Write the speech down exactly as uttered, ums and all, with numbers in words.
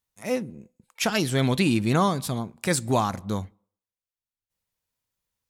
E c'ha i suoi motivi, no? Insomma, che sguardo.